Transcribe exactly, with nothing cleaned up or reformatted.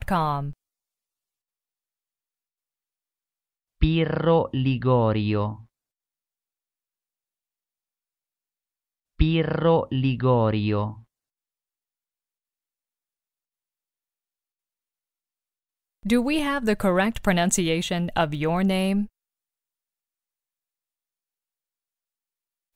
com. Pirro Ligorio. Pirro Ligorio. Do we have the correct pronunciation of your name?